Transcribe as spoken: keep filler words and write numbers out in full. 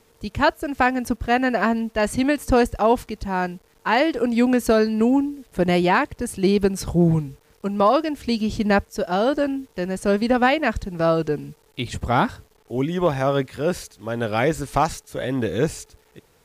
Die Kerzen fangen zu brennen an, das Himmelstor ist aufgetan. Alt und Junge sollen nun von der Jagd des Lebens ruhen. Und morgen fliege ich hinab zu Erden, denn es soll wieder Weihnachten werden. Ich sprach: O lieber Herr Christ, meine Reise fast zu Ende ist.